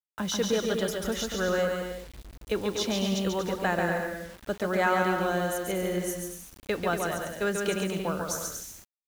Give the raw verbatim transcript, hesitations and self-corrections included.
I should be able to just push through it. It will change, it will get better. But the reality was, is it wasn't. It was getting worse.